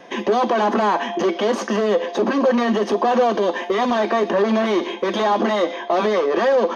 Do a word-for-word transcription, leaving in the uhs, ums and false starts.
તો પણ આપણા જે કેસ જે સુપ્રીમ કોર્ટનો જે ચુકાદો હતો એમાં કંઈ થયું નહીં, એટલે આપણે હવે રહ્યું